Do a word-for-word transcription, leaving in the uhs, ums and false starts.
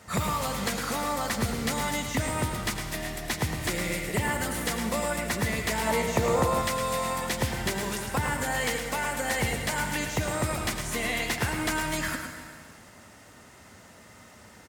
Холодно, холодно, но ничего, ведь рядом с тобой мне горячо. Пусть падает, падает на плечо снег, а на них